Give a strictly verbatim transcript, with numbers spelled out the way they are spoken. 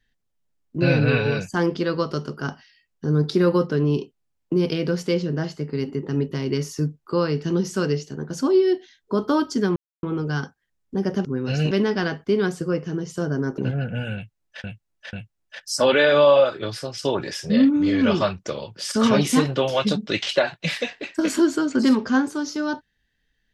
で、あの、さんキロごととか、あの、キロごとに、ね、エイドステーション出してくれてたみたいですっごい楽しそうでした。なんかそういうご当地のものが、なんか多分思いました。食べながらっていうのはすごい楽しそうだなと思って。うんうん。それは良さそうですね。三浦半島。海鮮丼はちょっと行きたい。そうそうそうそう。でも乾燥し終わっ